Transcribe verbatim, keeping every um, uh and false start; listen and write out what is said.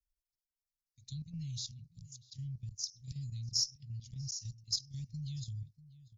A combination of trumpets, violins, and a drum set is quite unusual.